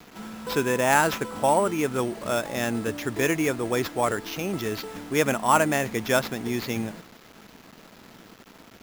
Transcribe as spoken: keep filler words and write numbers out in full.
so that as the quality of the uh, and the turbidity of the wastewater changes, we have an automatic adjustment using